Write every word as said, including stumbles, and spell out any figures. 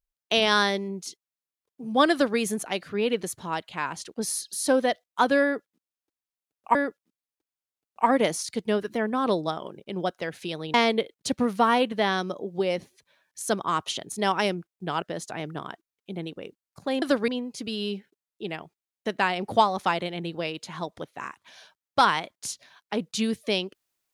And one of the reasons I created this podcast was so that other art artists could know that they're not alone in what they're feeling and to provide them with some options. Now, I am not a therapist. I am not in any way claiming the reason to be, you know, that I am qualified in any way to help with that. But I do think